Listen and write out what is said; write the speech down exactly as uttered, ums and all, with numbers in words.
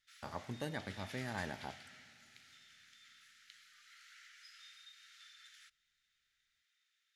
ครับคุณเติ้ลอยากไปคาเฟ่อะไรเหรอครับ